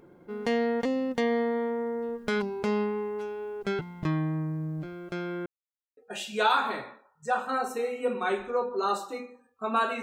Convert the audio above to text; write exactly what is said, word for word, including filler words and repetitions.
अशिया है जहां से ये माइक्रोप्लास्टिक हमारी